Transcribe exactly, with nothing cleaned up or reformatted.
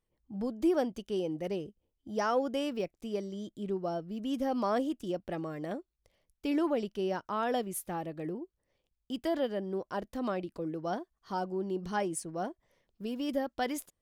ಬುದ್ಧಿವಂತಿಕೆಯೆಂದರೆ ಯಾವುದೇ ವ್ಯಕ್ತಿಯಲ್ಲಿ ಇರುವ ವಿವಿಧ ಮಾಹಿತಿಯ ಪ್ರಮಾಣ, ತಿಳುವಳಿಕೆಯ ಆಳವಿಸ್ತಾರಗಳು, ಇತರರನ್ನು ಅರ್ಥಮಾಡಿಕೊಳ್ಳುವ ಹಾಗೂ ನಿಭಾಯಿಸುವ ವಿವಿಧ ಪರಿಸ್ಥಿತಿಗಳನ್ನು